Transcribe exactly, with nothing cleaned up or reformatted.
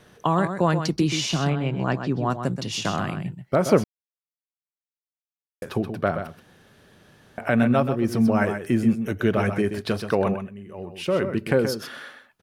aren't going to be shining like you want them to shine. That's a talked about. And another reason why it isn't a good idea to just go on any old show, because